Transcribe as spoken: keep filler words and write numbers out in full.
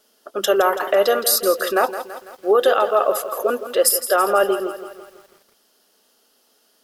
unterlag Adams nur knapp, wurde aber aufgrund des damaligen